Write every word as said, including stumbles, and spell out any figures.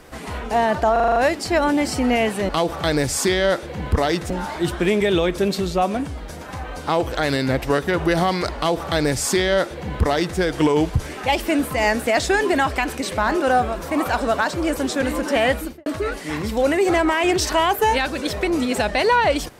Äh, Deutsche und Chinesen. Auch eine sehr breite. Ich bringe Leute zusammen. Auch eine Networker. Wir haben auch eine sehr breite Globe. Ja, ich finde es ähm, sehr schön, bin auch ganz gespannt oder finde es auch überraschend, hier so ein schönes Hotel zu finden. Ich wohne nämlich in der Marienstraße. Ja gut, ich bin die Isabella. Ich